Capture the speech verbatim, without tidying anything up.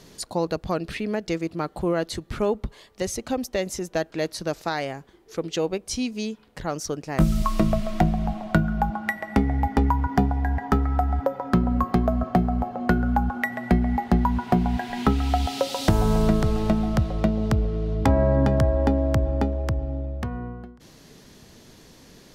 It's called upon Premier David Makhura to probe the circumstances that led to the fire. From Joburg T V, Crown Sondlane.